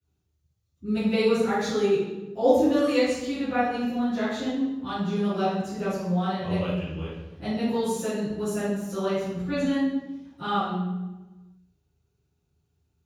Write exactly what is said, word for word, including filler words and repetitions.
McVeigh was actually ultimately executed by lethal injection on June eleventh, two thousand one, and, Nic- Allegedly. and Nichols sen- was sentenced to life in prison. Um,